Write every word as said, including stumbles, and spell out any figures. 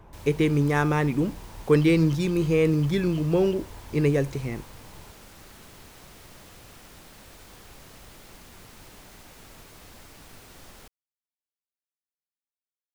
ete mi ñamani ɗum ko nden jimi hen gilngu mawgu ina yalti hen.